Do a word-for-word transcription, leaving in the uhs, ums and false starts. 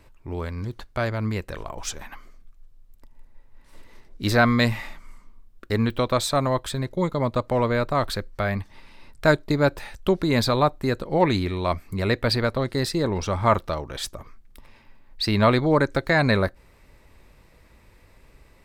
Luen nyt päivän mietelauseen. Isämme, en nyt ota sanoakseni kuinka monta polvea taaksepäin, täyttivät tupiensa lattiat oljilla ja lepäsivät oikein sielunsa hartaudesta. Siinä oli vuodetta käännellä